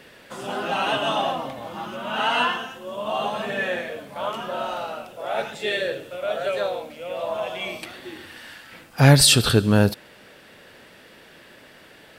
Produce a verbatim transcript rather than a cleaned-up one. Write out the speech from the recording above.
عرض شد خدمت